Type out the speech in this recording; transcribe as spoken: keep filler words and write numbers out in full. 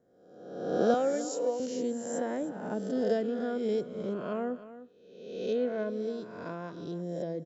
Lawrence Wong Shin Tsai, Abdul Ghani Hamid, and R A Ramli are in the